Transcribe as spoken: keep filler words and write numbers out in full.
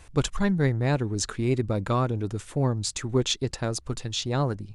But primary matter was created by God under the forms to which it has potentiality.